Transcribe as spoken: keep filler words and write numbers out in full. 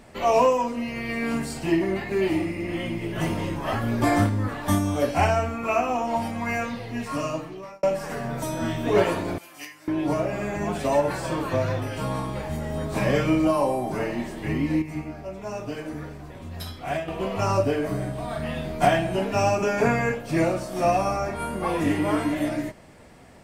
Oh, used to be. But how long will this love last when the two waves also fade? There'll always be another and another and another just like me.